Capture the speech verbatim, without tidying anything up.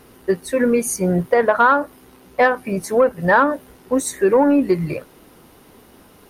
d tulmisin n talɣa iɣef yettwabna usefru ilelli.